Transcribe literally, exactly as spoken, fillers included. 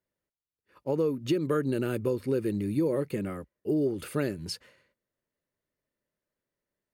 Although Jim Burden and I both live in New York and are old friends,